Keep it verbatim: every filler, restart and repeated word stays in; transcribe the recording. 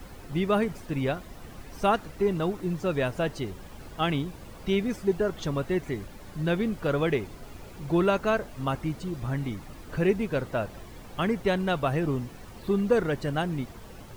विवाहित स्त्रिया सात ते नऊ इंच व्यासाचे आणि तेवीस लिटर क्षमतेचे नवीन करवडे, गोलाकार मातीची भांडी खरेदी करतात आणि त्यांना बाहेरून सुंदर रचनांनी